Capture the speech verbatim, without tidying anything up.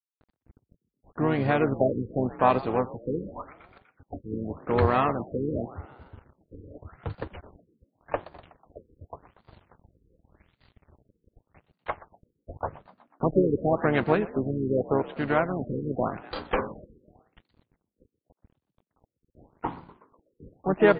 Screwing ahead is about the same spot as it was before. You just go around and play it. Once you have the top ring in place, we can use a Phillips screwdriver and put it in the blind. Once you have